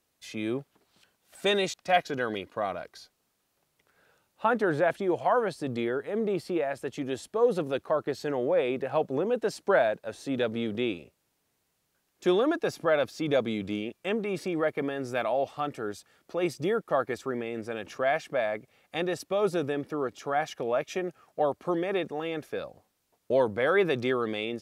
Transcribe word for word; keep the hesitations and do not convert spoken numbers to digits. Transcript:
you finished taxidermy products. Hunters, after you harvest a deer, M D C asks that you dispose of the carcass in a way to help limit the spread of C W D. To limit the spread of C W D, M D C recommends that all hunters place deer carcass remains in a trash bag and dispose of them through a trash collection or permitted landfill, or bury the deer remains